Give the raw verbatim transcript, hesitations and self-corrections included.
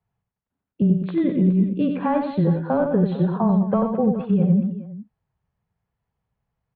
以至于一开始喝的时候都不甜。